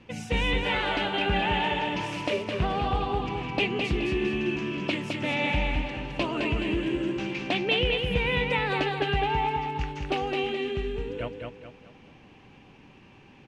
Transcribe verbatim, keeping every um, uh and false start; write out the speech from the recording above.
Don't, don't, don't.